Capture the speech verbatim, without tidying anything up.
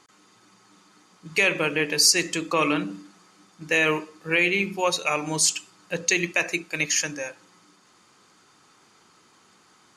Gerber later said to Colon, there really was almost a telepathic connection there.